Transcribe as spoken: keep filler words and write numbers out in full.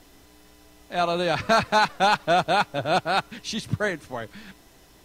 Hallelujah. She's praying for you.